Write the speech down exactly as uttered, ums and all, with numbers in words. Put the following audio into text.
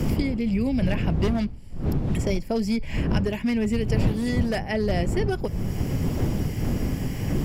في اليوم نرحب بهم سيد فوزي عبد الرحمن وزير التشغيل السابق.